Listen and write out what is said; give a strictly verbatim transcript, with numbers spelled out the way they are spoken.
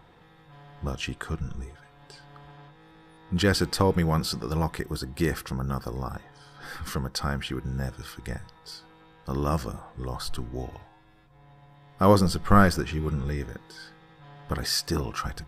But she couldn't leave it. Jess had told me once that the locket was a gift from another life, from a time she would never forget. A lover lost to war. I wasn't surprised that she wouldn't leave it, but I still tried to